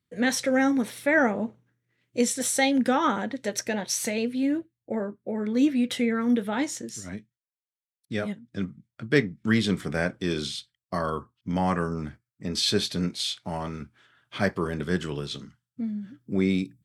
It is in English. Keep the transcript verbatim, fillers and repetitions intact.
messed around with Pharaoh is the same God that's going to save you or or leave you to your own devices. Right. Yep. Yeah. And a big reason for that is our modern insistence on hyper-individualism. Mm-hmm. We